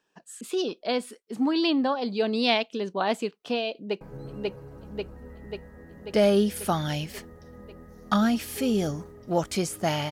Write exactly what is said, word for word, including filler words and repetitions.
Sí, es, es muy lindo el Johnny Egg. Les voy a decir que... De, de, de, de, de, Day five. I feel what is there.